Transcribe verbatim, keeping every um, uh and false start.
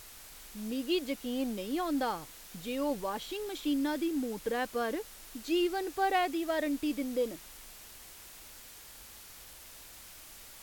मिगी जकीन नेईं औंदा जे ओह् वाशिंग मशीना दी मोटरै पर जीवन भरै दी वारंटी दिंदे न।